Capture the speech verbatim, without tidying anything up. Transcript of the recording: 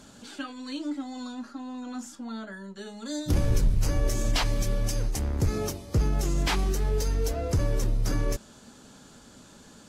Something on a sweater, dude.